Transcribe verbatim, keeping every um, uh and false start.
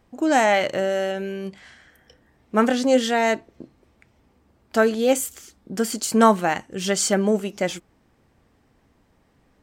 W ogóle ym, mam wrażenie, że to jest dosyć nowe, że się mówi też